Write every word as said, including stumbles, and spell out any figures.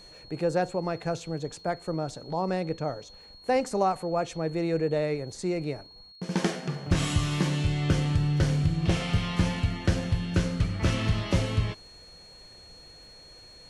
because that's what my customers expect from us at Lawman Guitars. Thanks a lot for watching my video today, and see you again.